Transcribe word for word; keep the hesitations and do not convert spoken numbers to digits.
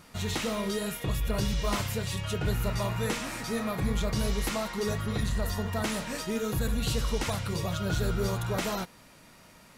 Show jest ostra libacja, życie bez zabawy. Nie ma w nim żadnego smaku, lepiej iść na spontanie i rozerwij się chłopaku. Ważne, żeby odkładać.